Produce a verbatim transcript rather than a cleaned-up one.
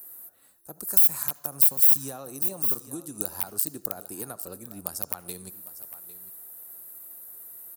Tapi kesehatan sosial ini yang menurut gue juga harusnya diperhatiin, apalagi di masa pandemik.